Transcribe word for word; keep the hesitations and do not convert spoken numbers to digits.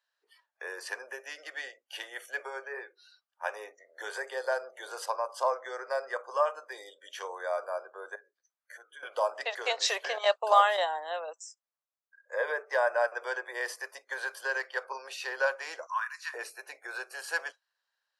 Ee, senin dediğin gibi keyifli böyle hani göze gelen, göze sanatsal görünen yapılar da değil birçoğu yani. Hani böyle kötü, dandik çirkin, görünüşlü. Çirkin yapılar yani, evet. Evet yani hani böyle bir estetik gözetilerek yapılmış şeyler değil. Ayrıca estetik gözetilse bile